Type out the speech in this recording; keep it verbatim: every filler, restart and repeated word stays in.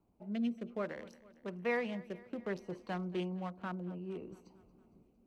many supporters, with variants of Cooper's system being more commonly used.